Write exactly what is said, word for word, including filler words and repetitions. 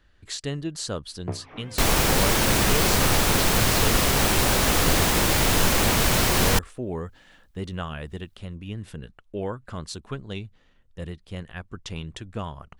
Extended substance insufficient. Therefore, they deny that it can be infinite, or, consequently, that it can appertain to God.